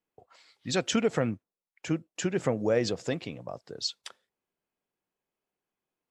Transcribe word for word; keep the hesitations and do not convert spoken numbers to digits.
These are two different two two different ways of thinking about this.